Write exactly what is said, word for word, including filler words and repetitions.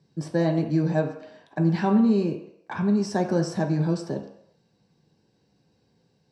Since then, you have, I mean, how many how many cyclists have you hosted?